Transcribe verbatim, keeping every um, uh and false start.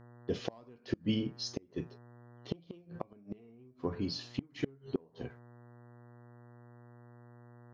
the father-to-be stated, thinking of a name for his future daughter.